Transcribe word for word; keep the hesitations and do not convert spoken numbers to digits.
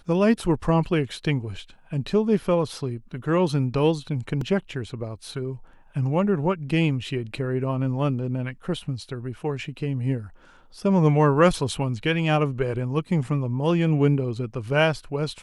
The lights were promptly extinguished. Until they fell asleep, the girls indulged in conjectures about Sue, and wondered what games she had carried on in London and at Christminster before she came here, some of the more restless ones getting out of bed and looking from the mullioned windows at the vast west